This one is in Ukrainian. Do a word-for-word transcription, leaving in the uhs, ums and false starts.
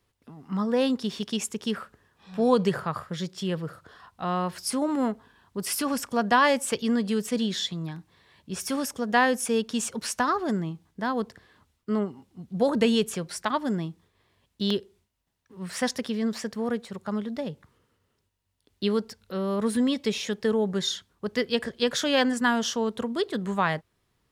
маленьких якихось таких подихах життєвих. В цьому, от з цього складається іноді оце рішення. І з цього складаються якісь обставини. Да? От, ну, Бог дає ці обставини, і все ж таки він все творить руками людей. І от е, розуміти, що ти робиш, от як, якщо я не знаю, що от робити, от буває,